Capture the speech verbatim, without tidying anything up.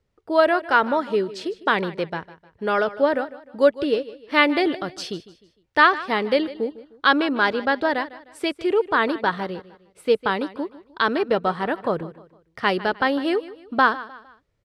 କୂଅର କାମ ହେଉଛି ପାଣି ଦେବା, ନଳକୂଅର ଗୋଟିଏ ହ୍ୟାଣ୍ଡେଲ ଅଛି, ତା ହ୍ୟାଣ୍ଡେଲକୁ ଆମେ ମାରିବା ଦ୍ୱାରା ସେଥିରୁ ପାଣି ବାହାରେ, ସେ ପାଣିକୁ ଆମେ ବ୍ୟବହାର କରୁ, ଖାଇବା ପାଇଁ ହେଉ ବା